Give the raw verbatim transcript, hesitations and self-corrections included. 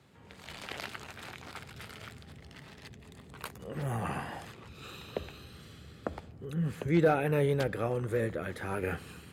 Wieder einer jener grauen Weltalltage.